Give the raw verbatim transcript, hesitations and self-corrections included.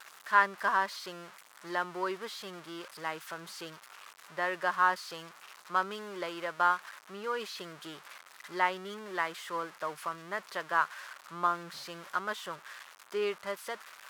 ꯈꯥꯟꯀꯥꯍꯁꯤꯡ, ꯂꯝꯕꯣꯏꯕꯁꯤꯡꯒꯤ ꯂꯥꯏꯐꯝꯁꯤꯡ, ꯗꯔꯒꯥꯍꯁꯤꯡ, ꯃꯃꯤꯡ ꯂꯩꯔꯕ ꯃꯤꯑꯣꯏꯁꯤꯡꯒꯤ ꯂꯥꯏꯅꯤꯡ ꯂꯥꯏꯁꯣꯜ ꯇꯧꯐꯝ ꯅꯠꯇ꯭ꯔꯒ ꯃꯪꯁꯤꯡ ꯑꯃꯁꯨꯡ ꯇꯤꯔꯊ ꯆꯠ